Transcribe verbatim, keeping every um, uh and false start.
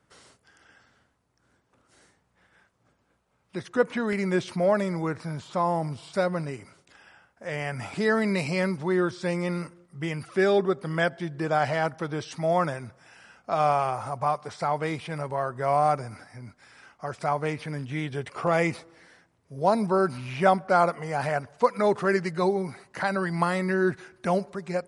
The scripture reading this morning was in Psalm seventy. And hearing the hymns we were singing, being filled with the message that I had for this morning uh, about the salvation of our God and, and our salvation in Jesus Christ, one verse jumped out at me. I had footnotes ready to go, kind of reminders. Don't forget